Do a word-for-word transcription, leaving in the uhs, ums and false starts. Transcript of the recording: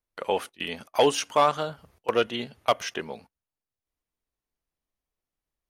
auf die Aussprache oder die Abstimmung?